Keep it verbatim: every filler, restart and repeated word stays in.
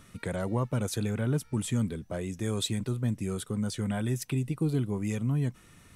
Nicaragua, para celebrar la expulsión del país de doscientos veintidós connacionales críticos del gobierno y